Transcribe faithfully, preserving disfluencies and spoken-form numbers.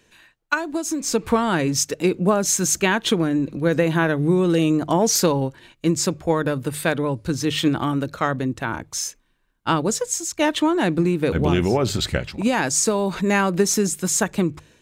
I wasn't surprised. It was Saskatchewan where they had a ruling also in support of the federal position on the carbon tax. Uh, was it Saskatchewan? I believe it I was. I believe it was Saskatchewan. Yeah, so now this is the second